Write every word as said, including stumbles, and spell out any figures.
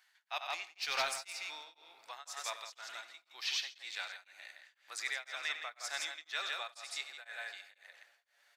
अब भी चौरासी को वहां से वापस लाने की कोशिशें की जा रही हैं। वजीर आज़म ने पाकिस्तानियों की जल्द वापसी की हिदायत की है।